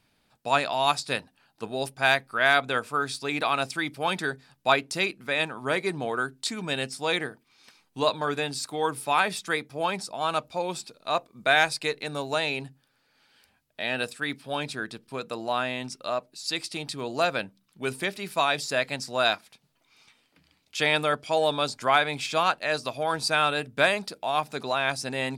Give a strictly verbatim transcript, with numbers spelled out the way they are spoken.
by Austin. The Wolfpack grabbed their first lead on a three-pointer by Tate Van Regenmoorder two minutes later. Lutmer then scored five straight points on a post-up basket in the lane and a three-pointer to put the Lions up sixteen to eleven with fifty-five seconds left. Chandler Poloma's driving shot as the horn sounded banked off the glass and in,